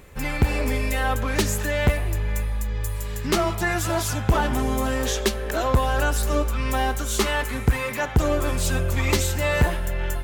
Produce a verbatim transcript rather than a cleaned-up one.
Обними меня быстрей, но ты засыпай, малыш. Давай растопим этот снег и приготовимся к весне.